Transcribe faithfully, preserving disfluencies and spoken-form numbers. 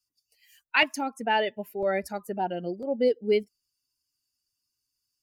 I've talked about it before. I talked about it a little bit with